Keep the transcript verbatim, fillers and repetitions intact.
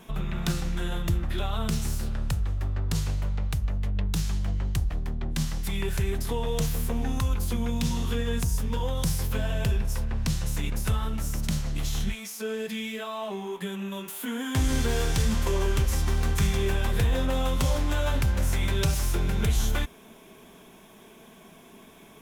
Glanz. Die Retrofuturismuswelt, sie tanzt. Ich schließe die Augen und fühle den Puls. Die Erinnerungen, sie lassen mich schwingen.